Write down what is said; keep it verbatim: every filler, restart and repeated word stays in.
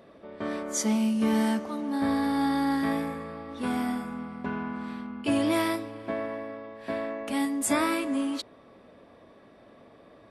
随月光蔓延，依恋跟在你。